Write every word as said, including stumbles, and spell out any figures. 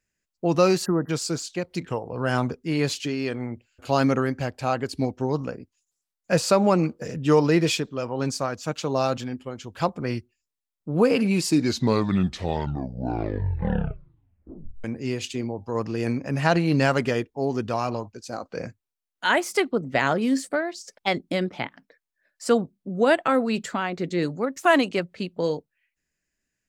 or those who are just so skeptical around E S G and climate or impact targets more broadly. As someone at your leadership level inside such a large and influential company, where do you see this moment in time around and E S G more broadly? And, and how do you navigate all the dialogue that's out there? I stick with values first and impact. So what are we trying to do? We're trying to give people